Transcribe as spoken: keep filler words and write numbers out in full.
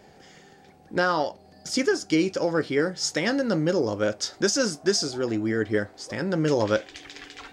Now, see this gate over here? Stand in the middle of it. This is this is really weird here. Stand in the middle of it.